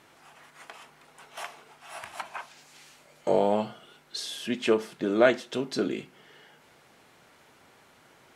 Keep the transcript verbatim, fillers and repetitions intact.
or switch off the light totally.